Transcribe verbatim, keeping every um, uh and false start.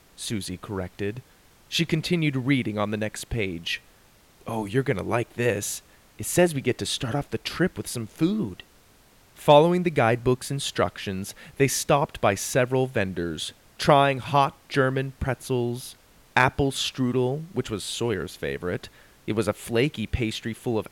Susie corrected. She continued reading on the next page. Oh, you're gonna like this. It says we get to start off the trip with some food. Following the guidebook's instructions, they stopped by several vendors, trying hot German pretzels, apple strudel, which was Sawyer's favorite. It was a flaky pastry full of